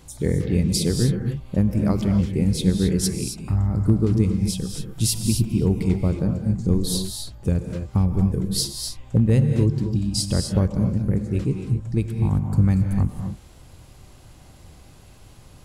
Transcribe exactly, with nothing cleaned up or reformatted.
their D N S server, and the alternate D N S server is a uh, Google D N S server. Just hit the OK button and close that uh, windows, and then go to the Start button and right click it and click on Command Prompt.